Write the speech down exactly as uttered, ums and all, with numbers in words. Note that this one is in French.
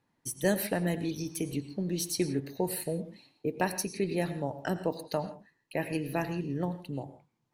L'indice d'inflammabilité du combustible profond est particulièrement important car il varie lentement.